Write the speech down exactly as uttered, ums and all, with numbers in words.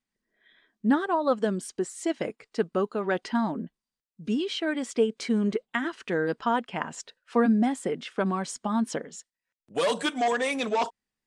Not all of them specific to Boca Raton. Be sure to stay tuned after the podcast for a message from our sponsors. Well, good morning and welcome